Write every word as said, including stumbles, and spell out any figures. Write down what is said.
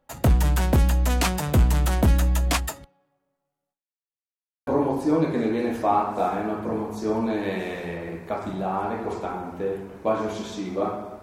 La promozione che ne viene fatta è una promozione capillare, costante, quasi ossessiva.